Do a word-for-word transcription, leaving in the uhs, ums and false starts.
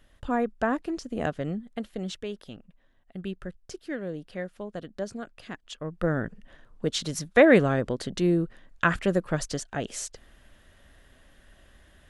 Pie back into the oven and finish baking, and be particularly careful that it does not catch or burn, which it is very liable to do after the crust is iced.